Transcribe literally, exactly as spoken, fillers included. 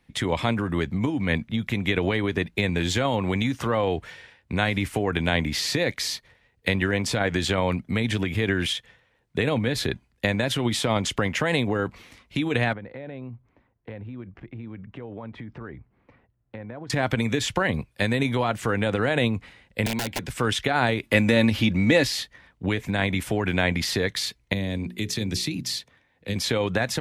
to one hundred with movement, you can get away with it in the zone. When you throw ninety-four to ninety-six and you're inside the zone, major league hitters, they don't miss it. And that's what we saw in spring training, where he would have an inning and he would he would go one, two, three. And that was happening this spring. And then he'd go out for another inning, and he might get the first guy, and then he'd miss with ninety-four to ninety-six, and it's in the seats. And so that's